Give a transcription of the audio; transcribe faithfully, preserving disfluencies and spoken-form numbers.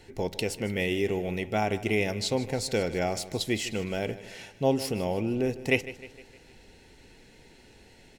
Podcast med mig, Ronny Berggren, som kan stödjas på swishnummer noll sju noll trettio